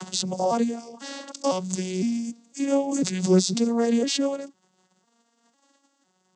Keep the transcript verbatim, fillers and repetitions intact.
some audio of the, you know, if you've listened to the radio show.